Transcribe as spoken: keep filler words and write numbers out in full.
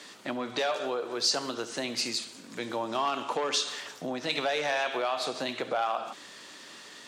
And we've dealt with, with some of the things he's been going on. Of course, when we think of Ahab, we also think about